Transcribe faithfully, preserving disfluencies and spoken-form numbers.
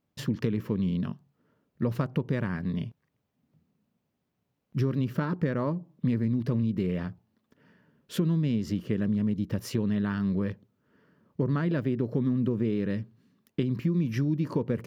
sul telefonino. L'ho fatto per anni. Giorni fa, però, mi è venuta un'idea. Sono mesi che la mia meditazione langue. Ormai la vedo come un dovere e in più mi giudico perché